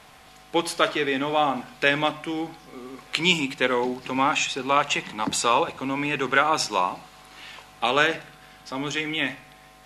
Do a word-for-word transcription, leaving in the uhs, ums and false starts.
v podstatě věnován tématu knihy, kterou Tomáš Sedláček napsal, Ekonomie dobra a zla, ale samozřejmě